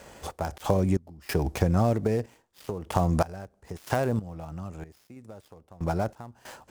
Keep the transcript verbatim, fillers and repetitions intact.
صحبت‌های گوشه و کنار به سلطان ولد پسر مولانا رسید و سلطان ولد هم